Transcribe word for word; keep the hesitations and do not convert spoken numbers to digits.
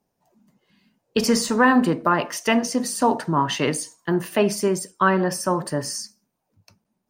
It is surrounded by extensive salt marshes and faces Isla Saltes.